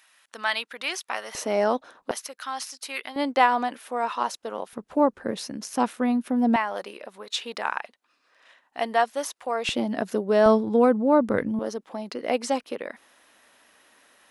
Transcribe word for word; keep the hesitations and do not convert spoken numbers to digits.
The money produced by the sale was to constitute an endowment for a hospital for poor persons suffering from the malady of which he died. And of this portion of the will Lord Warburton was appointed executor.